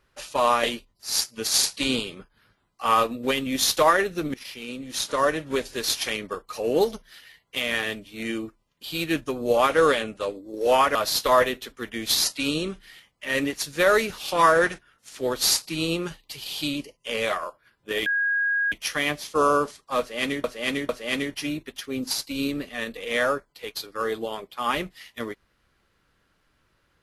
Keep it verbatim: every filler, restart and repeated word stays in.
the steam. Um, when you started the machine, you started with this chamber cold, and you heated the water, and the water uh, started to produce steam. And it's very hard for steam to heat air. The transfer of, ener of, ener of energy between steam and air takes a very long time, and